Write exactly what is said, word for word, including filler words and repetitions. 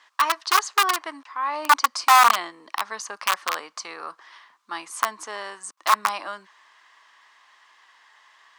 I've just really been trying to tune in ever so carefully to my senses and my own